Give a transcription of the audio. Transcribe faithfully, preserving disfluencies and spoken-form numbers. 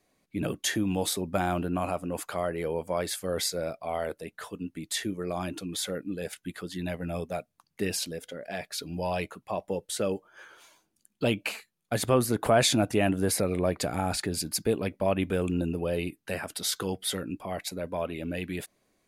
you know, too muscle bound and not have enough cardio, or vice versa, or they couldn't be too reliant on a certain lift because you never know that this lift or X and Y could pop up. So like, I suppose the question at the end of this that I'd like to ask is, it's a bit like bodybuilding in the way they have to sculpt certain parts of their body. And maybe if